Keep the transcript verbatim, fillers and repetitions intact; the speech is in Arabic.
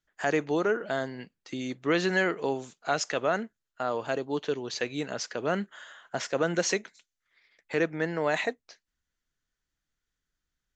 هاري بوتر and the prisoner of Azkaban أو هاري بوتر وسجين أزكابان. أزكابان ده سجن هرب منه واحد